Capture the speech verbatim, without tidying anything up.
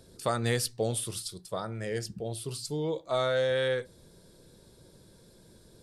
Това не е спонсорство, това не е спонсорство, а е